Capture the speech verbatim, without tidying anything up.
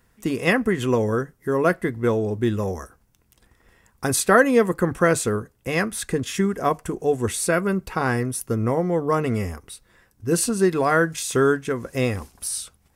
the amperage lower, your electric bill will be lower. On starting of a compressor, amps can shoot up to over seven times the normal running amps. This is a large surge of amps.